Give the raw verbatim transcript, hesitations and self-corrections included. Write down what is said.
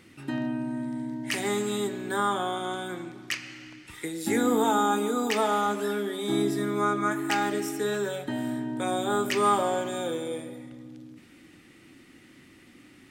Hanging on, 'cause you are, you are the reason why my head is still above water.